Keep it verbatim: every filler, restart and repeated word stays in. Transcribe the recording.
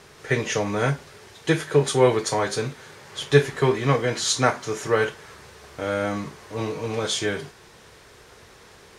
pinch on there. It's difficult to over tighten. It's difficult, you're not going to snap the thread um, un unless you